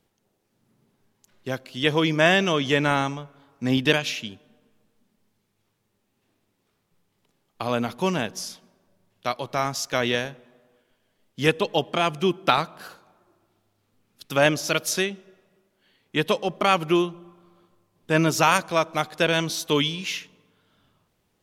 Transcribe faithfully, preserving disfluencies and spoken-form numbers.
Jak jeho jméno je nám nejdražší. Ale nakonec ta otázka je, je to opravdu tak v tvém srdci? Je to opravdu ten základ, na kterém stojíš?